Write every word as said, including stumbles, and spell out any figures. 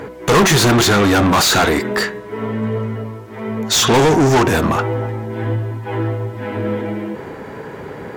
Proč zemřel Jan Masaryk? Slovo úvodem.